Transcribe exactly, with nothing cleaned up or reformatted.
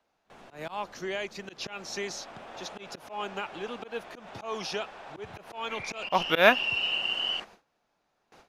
They are creating the chances, just need to find that little bit of composure with the final touch. Ah be.